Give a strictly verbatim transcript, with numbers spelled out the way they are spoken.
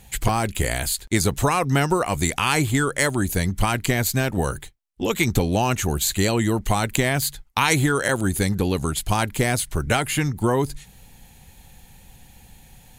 Podcast is a proud member of the I Hear Everything Podcast Network. Looking to launch or scale your podcast? I Hear Everything delivers podcast production, growth,